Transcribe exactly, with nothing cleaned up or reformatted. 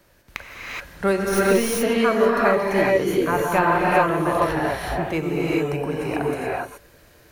Roedd stryd yng nghanol Caerdydd ar gan gan merched yn dilyn y digwyddiad.